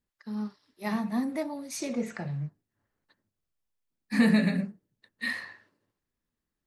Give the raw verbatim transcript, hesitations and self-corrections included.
か、いや、なんでも美味しいですからね。